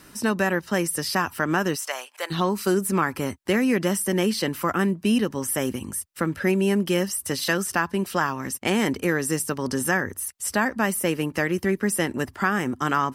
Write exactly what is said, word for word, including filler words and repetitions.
There's no better place to shop for Mother's Day than Whole Foods Market. They're your destination for unbeatable savings. From premium gifts to show-stopping flowers and irresistible desserts. Start by saving thirty-three percent with Prime on all